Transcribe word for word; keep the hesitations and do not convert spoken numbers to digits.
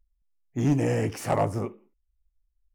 いいね、木更津。